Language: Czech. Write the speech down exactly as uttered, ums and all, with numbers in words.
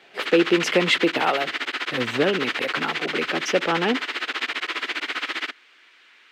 v Pejpinském špitále. Velmi pěkná publikace, pane.